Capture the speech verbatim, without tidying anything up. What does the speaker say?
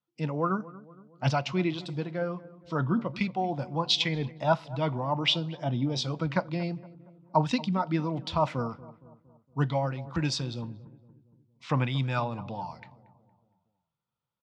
in order, as I tweeted just a bit ago, for a group of people that once chanted F Doug Robertson at a U S Open Cup game, I would think you might be a little tougher regarding criticism from an email and a blog.